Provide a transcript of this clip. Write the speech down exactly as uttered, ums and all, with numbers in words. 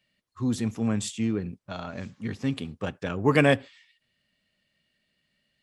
who's influenced you and uh, and your thinking. But uh, we're gonna